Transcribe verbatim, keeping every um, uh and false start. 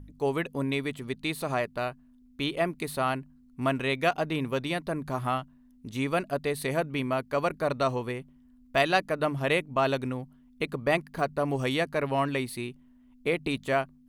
Covid ਉੱਨੀ ਵਿੱਚ ਵਿੱਤੀ ਸਹਾਇਤਾ, ਪੀਐਮ ਕਿਸਾਨ, ਮਨਰੇਗਾ ਅਧੀਨ ਵਧੀਆਂ ਤਨਖਾਹਾਂ, ਜੀਵਨ ਅਤੇ ਸਿਹਤ ਬੀਮਾ ਕਵਰ ਕਰਦਾ ਹੋਵੇ, ਪਹਿਲਾ ਕਦਮ ਹਰੇਕ ਬਾਲਗ਼ ਨੂੰ ਇੱਕ ਬੈਂਕ ਖਾਤਾ ਮੁਹੱਈਆ ਕਰਵਾਉਣ ਲਈ ਸੀ, ਇਹ ਟੀਚਾ